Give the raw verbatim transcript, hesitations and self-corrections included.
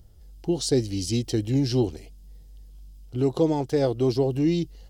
pour cette visite d'une journée. Le commentaire d'aujourd'hui